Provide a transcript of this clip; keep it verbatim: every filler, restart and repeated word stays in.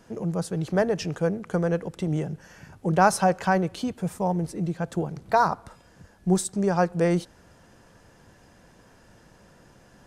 Und was wir nicht managen können, können wir nicht optimieren. Und da es halt keine Key-Performance-Indikatoren gab, mussten wir halt welche